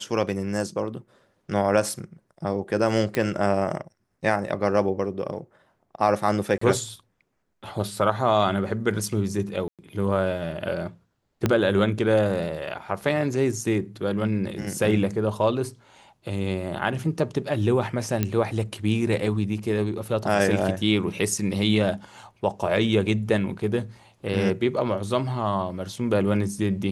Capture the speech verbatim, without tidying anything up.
مشهورة بين الناس برضو، نوع رسم او كده، ممكن آه يعني اجربه برضو او اعرف عنه فكرة. بص، هو الصراحة أنا بحب الرسم بالزيت قوي، اللي هو آه، تبقى الألوان كده حرفيا زي الزيت، تبقى ألوان م- سايلة كده خالص. آه، عارف أنت بتبقى اللوح مثلا، اللوح اللي هي الكبيرة قوي دي كده، بيبقى فيها تفاصيل ايوه ايوه. كتير وتحس إن هي واقعية جدا وكده. آه، م- بيبقى معظمها مرسوم بألوان الزيت دي.